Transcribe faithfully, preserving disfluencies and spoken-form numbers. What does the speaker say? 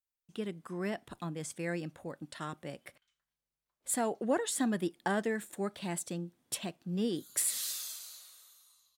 get a grip on this very important topic. So, what are some of the other forecasting techniques?